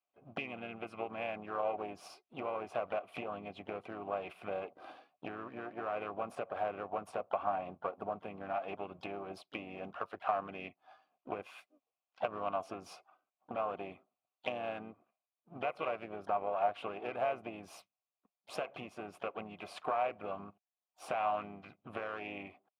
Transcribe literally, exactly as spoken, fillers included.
being an invisible man, you're always, you always have that feeling as you go through life that you're, you're, you're either one step ahead or one step behind. But the one thing you're not able to do is be in perfect harmony with everyone else's melody. And that's what I think this novel actually, it has these set pieces that when you describe them sound very